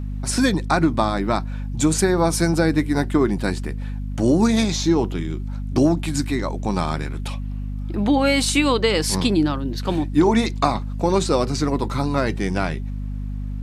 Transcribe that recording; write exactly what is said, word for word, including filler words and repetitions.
すでにある場合は、女性は潜在的な脅威に対して防衛しようという動機づけが行われると。防衛しようで好きになるんですか、うん、もっとよりあこの人は私のことを考えていない、